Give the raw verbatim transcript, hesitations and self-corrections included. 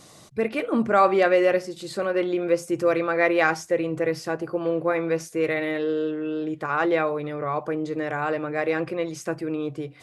Perché non provi a vedere se ci sono degli investitori, magari esteri, interessati comunque a investire nell'Italia o in Europa in generale, magari anche negli Stati Uniti?